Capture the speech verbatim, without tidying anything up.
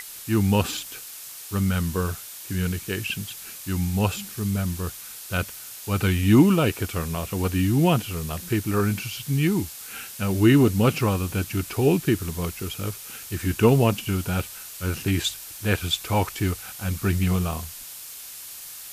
you must remember communications. You must remember that whether you like it or not, or whether you want it or not, people are interested in you. Now, we would much rather that you told people about yourself. If you don't want to do that, well, at least let us talk to you and bring you along.